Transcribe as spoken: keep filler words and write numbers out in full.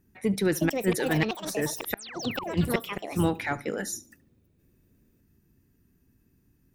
to his methods of analysis, found infinitesimal calculus.